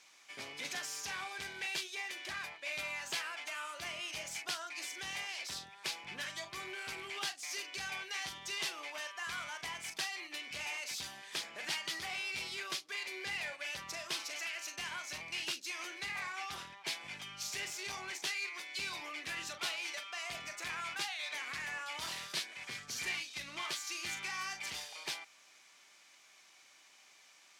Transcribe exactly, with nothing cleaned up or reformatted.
It just sold a million copies of your latest funky smash. Now you're wondering what's it gonna do with all of that spending cash. That lady you've been married to, she says she doesn't need you now. Says she only stayed with you because you played a bag of time anyhow. She's taking what she's got.